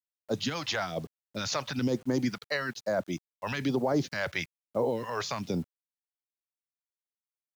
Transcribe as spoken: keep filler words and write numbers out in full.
a Joe job, uh, something to make maybe the parents happy or maybe the wife happy or, or something.